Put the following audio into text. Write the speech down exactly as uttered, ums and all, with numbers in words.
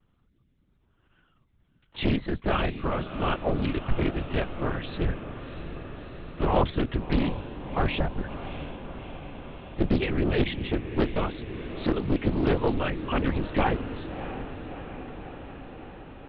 Jesus died for us not only to pay the debt for our sin, but also to be our shepherd, to be in relationship with us so that we can live a life under his guidance.